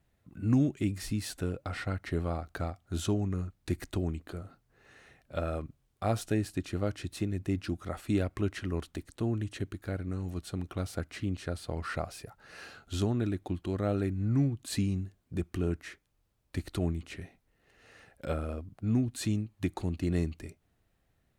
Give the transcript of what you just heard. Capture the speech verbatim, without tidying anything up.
nu există așa ceva ca zonă tectonică. Uh, asta este ceva ce ține de geografia plăcilor tectonice pe care noi învățăm în clasa cincea sau șasea. Zonele culturale nu țin de plăci tectonice, uh, nu țin de continente.